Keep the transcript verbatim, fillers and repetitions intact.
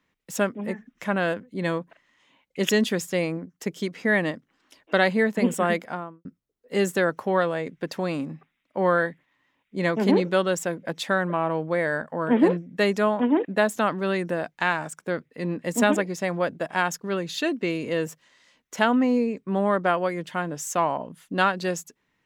So it Yeah. kind of, you know, it's interesting to keep hearing it. But I hear things like, um, is there a correlate between? Or, you know, can you Mhm. build us a, a churn model where? Or, Mhm. and they don't, Mhm. that's not really the ask. The, and it sounds Mhm. like you're saying what the ask really should be is tell me more about what you're trying to solve, not just